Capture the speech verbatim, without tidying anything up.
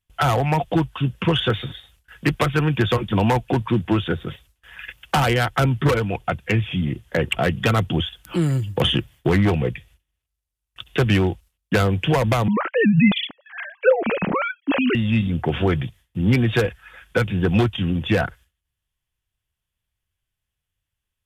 ah o ma go through processes the seventy something o ma go through processes ah ya employment at N C A at Ghana Post mm o se wo yi o ma di sebio ya nto aba yi nkofo edi nyini say that is the motive in here